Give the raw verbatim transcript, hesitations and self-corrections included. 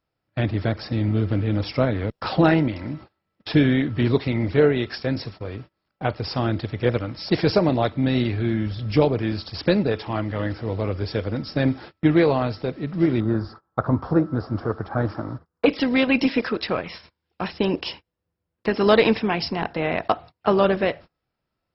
anti-vaccine movement in Australia, claiming to be looking very extensively at the scientific evidence. If you're someone like me whose job it is to spend their time going through a lot of this evidence, then you realise that it really is a complete misinterpretation. It's a really difficult choice. I think there's a lot of information out there. A lot of it